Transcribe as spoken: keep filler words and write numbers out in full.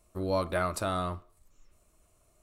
walk downtown.